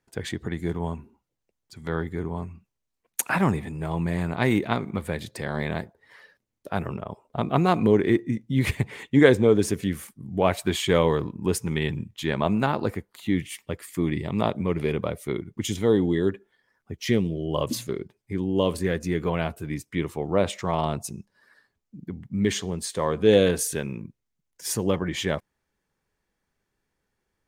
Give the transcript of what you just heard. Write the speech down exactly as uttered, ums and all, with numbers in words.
It's actually a pretty good one. It's a very good one. I don't even know, man. I I'm a vegetarian. I I don't know. I'm I'm not motivated. You you guys know this if you've watched this show or listened to me in gym. I'm not like a huge like foodie. I'm not motivated by food, which is very weird. Like Jim loves food. He loves the idea of going out to these beautiful restaurants and Michelin star this and celebrity chef.